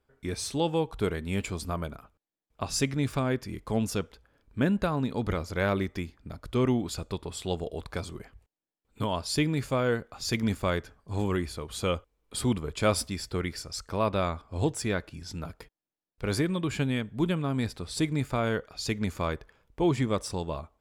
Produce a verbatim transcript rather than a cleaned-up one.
je slovo, ktoré niečo znamená. A signified je koncept, mentálny obraz reality, na ktorú sa toto slovo odkazuje. No a signifier a signified, hovorí sa s, sú dve časti, z ktorých sa skladá hociaký znak. Pre zjednodušenie budem namiesto signifier a signified používať slová